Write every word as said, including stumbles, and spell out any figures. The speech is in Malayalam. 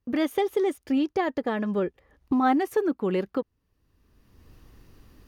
ബ്രസൽസിലെ സ്ട്രീറ്റ് ആർട്ട് കാണുമ്പോൾ മനസ്സൊന്ന് കുളിർക്കും.